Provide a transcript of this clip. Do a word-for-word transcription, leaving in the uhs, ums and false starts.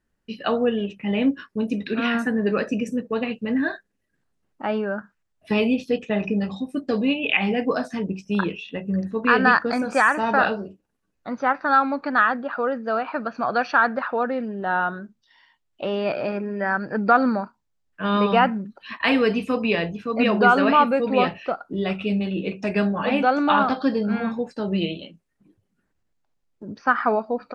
في اول الكلام وانت بتقولي امم. حاسه ان دلوقتي جسمك وجعك منها. ايوه. فهي دي الفكره، لكن الخوف الطبيعي علاجه اسهل بكتير، لكن الفوبيا انا دي انتي قصص صعبه عارفه قوي. انتي عارفه انا ممكن اعدي حوار الزواحف، بس ما اقدرش اعدي حوار ال إيه ال- الضلمه. اه بجد. ايوه دي فوبيا، دي فوبيا الضلمه والزواحف فوبيا. بتوتر. لكن ال- التجمعات الضلمه. اعتقد ان هو امم. خوف طبيعي يعني. صح، هو خوف